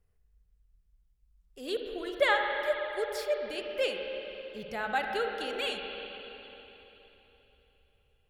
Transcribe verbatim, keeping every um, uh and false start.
এই ফুলটা কি কুৎসিত দেখতে! এটা আবার কেউ কেনে?